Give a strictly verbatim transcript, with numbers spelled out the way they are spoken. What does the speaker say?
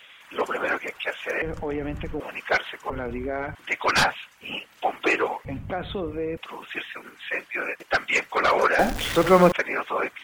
lo primero que hay que hacer es obviamente comunicarse con la brigada de CONAS y bomberos. En caso de producirse un incendio, también colabora. Nosotros hemos tenido dos